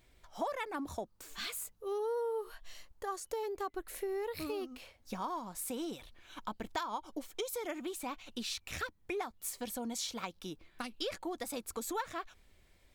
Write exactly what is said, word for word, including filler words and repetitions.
Horen am Kopf. Was? Uh, das tönt aber gefürchtig. Mm. Ja, sehr. Aber da, auf unserer Wiese, ist kein Platz für so ein Schleiki. Nein. Ich gehe das jetzt suchen